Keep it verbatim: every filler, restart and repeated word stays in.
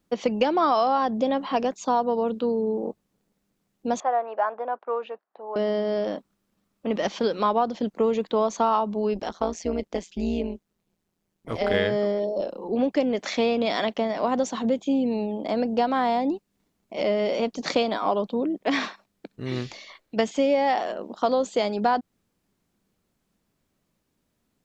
في الجامعة اه عدينا بحاجات صعبة برضو. مثلا يبقى عندنا بروجكت و... ونبقى في... مع بعض في البروجكت وهو صعب ويبقى خلاص يوم التسليم. اوكي. آه... وممكن نتخانق. انا كان واحدة صاحبتي من ايام الجامعة يعني، آه... هي بتتخانق على طول. امم. بس هي خلاص يعني بعد